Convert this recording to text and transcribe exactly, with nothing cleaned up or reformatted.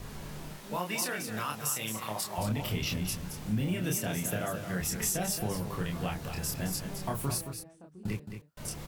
While these are not the same across all indications, many of the studies that are very successful in recruiting black participants are for